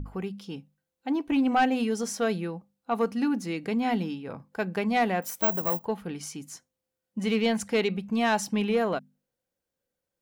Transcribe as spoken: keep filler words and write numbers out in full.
у реки. Они принимали ее за свою, а вот люди гоняли ее, как гоняли от стада волков и лисиц. Деревенская ребятня осмелела.